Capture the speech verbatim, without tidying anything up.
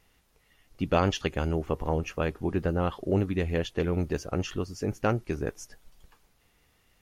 Die Bahnstrecke Hannover–Braunschweig wurde danach ohne Wiederherstellung des Anschlusses instand gesetzt.